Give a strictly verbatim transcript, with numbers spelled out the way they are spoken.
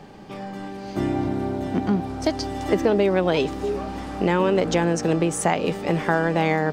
Mm-mm. Sit. It's going to be a relief knowing that Jonah's going to be safe and her there